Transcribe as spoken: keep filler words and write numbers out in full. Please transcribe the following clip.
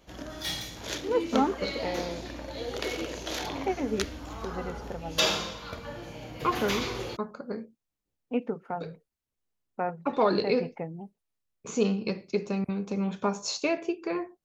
Mas pronto, é, é giro fazer esse trabalho. Ok, ok. E tu, fazes? Fazes Opa, olha, eu, estética, né? sim, eu, eu tenho, tenho um espaço de estética.